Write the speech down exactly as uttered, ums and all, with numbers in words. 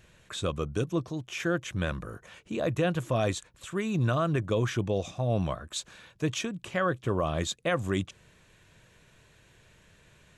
of a biblical church member, he identifies three non-negotiable hallmarks that should characterize every